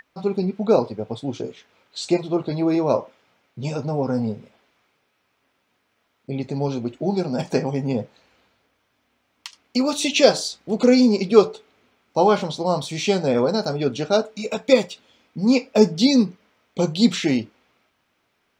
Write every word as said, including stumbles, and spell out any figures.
только не пугал тебя, послушаешь, с кем ты только не воевал, ни одного ранения. Или ты, может быть, умер на этой войне. И вот сейчас в Украине идет, по вашим словам, священная война, там идет джихад, и опять ни один погибший